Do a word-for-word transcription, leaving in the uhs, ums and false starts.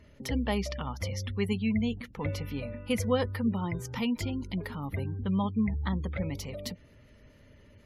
London-based artist with a unique point of view. His work combines painting and carving, the modern and the primitive, to